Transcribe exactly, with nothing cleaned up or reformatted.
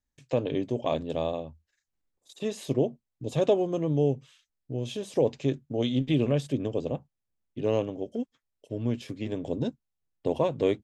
싶다는 의도가 아니라 실수로 뭐 살다 보면은 뭐 뭐 실수로 어떻게 뭐 일이 일어날 수도 있는 거잖아. 일어나는 거고 곰을 죽이는 거는 너가 너의